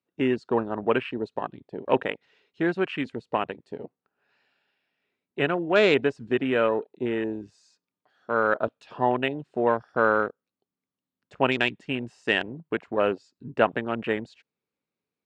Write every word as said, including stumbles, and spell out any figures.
is going on? What is she responding to? Okay, here's what she's responding to. In a way, this video is her atoning for her twenty nineteen sin, which was dumping on James